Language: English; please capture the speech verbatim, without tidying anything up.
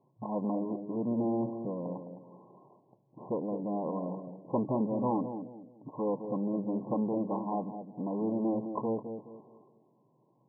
I have my reading mask or shit like that, or sometimes I don't. For some reason, some days I have my reading mask quick,